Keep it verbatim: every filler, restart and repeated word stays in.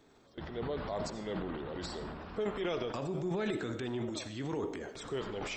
А вы бывали когда-нибудь в Европе?